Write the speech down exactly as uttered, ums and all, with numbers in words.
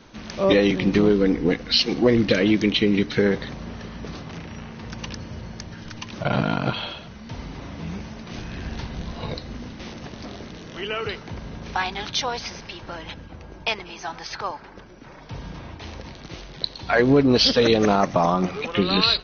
Oh. Yeah, you can do it when, when when you die. You can change your perk. Uh. Reloading. Final choices, people. Enemies on the scope. I wouldn't stay in that barn because